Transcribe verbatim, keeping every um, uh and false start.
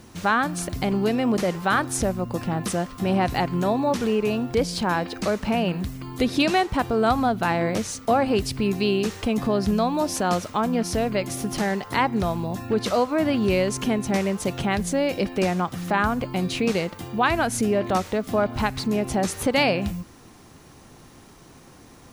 Advanced and women with advanced cervical cancer may have abnormal bleeding, discharge, or pain. The human papillomavirus, or H P V, can cause normal cells on your cervix to turn abnormal, which over the years can turn into cancer if they are not found and treated. Why not see your doctor for a pap smear test today?